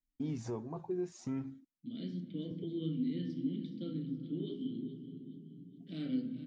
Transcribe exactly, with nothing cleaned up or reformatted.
Isso, alguma coisa assim. Mas atual polonês muito talentoso, cara,